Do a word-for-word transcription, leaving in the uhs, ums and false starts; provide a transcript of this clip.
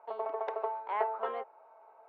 এখন